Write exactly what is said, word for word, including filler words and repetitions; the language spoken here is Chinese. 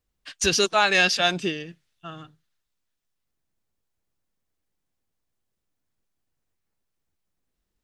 只是锻炼身体。嗯